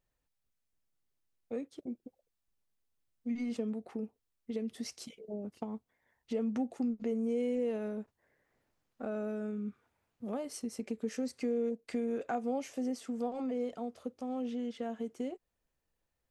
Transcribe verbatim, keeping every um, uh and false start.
Ok, oui, j'aime beaucoup. J'aime tout ce qui est, euh, enfin, j'aime beaucoup me baigner. euh, euh, ouais, c'est c'est quelque chose que, que avant je faisais souvent, mais entre-temps j'ai j'ai arrêté.